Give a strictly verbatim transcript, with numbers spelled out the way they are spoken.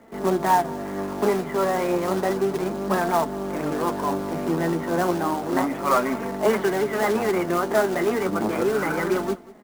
montar una emisora de onda libre, bueno no, me equivoco, es decir, una emisora, uno, una, una emisora libre. Es una emisora libre, no otra onda libre, porque hay una, ya había